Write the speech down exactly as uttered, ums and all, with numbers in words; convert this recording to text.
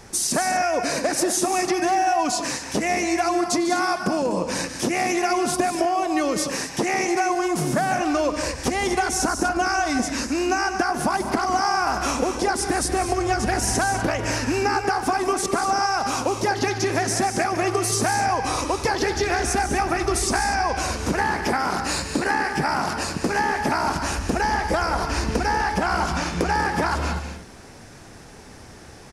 Céu, esse som é de Deus. Queira o diabo, queira os demônios, queira o inferno, queira Satanás, nada vai calar o que as testemunhas recebem, nada vai nos calar. O que a gente recebeu vem do céu, o que a gente recebeu vem do céu. Prega, prega, prega, prega, prega, prega.